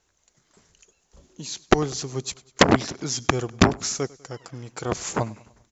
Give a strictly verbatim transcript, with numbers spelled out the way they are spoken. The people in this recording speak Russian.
использовать пульт сбербокса как микрофон